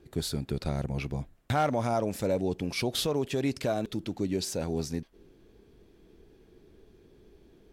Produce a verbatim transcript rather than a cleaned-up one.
köszöntött hármasba. Hárma három fele voltunk sokszor, úgyhogy ritkán tudtuk, hogy összehozni.